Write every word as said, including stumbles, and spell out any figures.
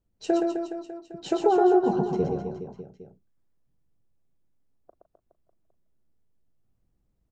출, 출근하는 것 같아요.